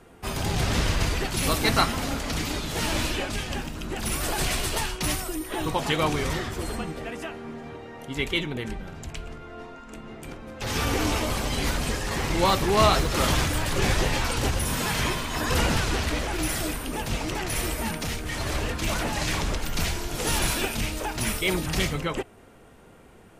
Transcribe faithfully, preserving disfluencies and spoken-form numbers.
너 깼다. 독밥 제거하고요. 이제 깨주면 됩니다. 들어와 들어와 이겼다. 게임은 자신의 경기하고